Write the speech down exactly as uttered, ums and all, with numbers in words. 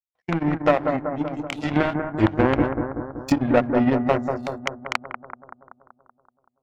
Une partie inutile et vaine s'il la payait ainsi.